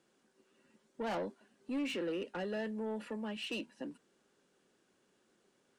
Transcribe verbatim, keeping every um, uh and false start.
Well, usually I learn more from my sheep than